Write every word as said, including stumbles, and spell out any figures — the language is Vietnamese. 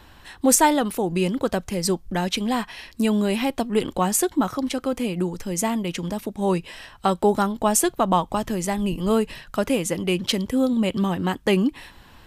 Một sai lầm phổ biến của tập thể dục đó chính là nhiều người hay tập luyện quá sức mà không cho cơ thể đủ thời gian để chúng ta phục hồi. Ờ, cố gắng quá sức và bỏ qua thời gian nghỉ ngơi có thể dẫn đến chấn thương, mệt mỏi mãn tính.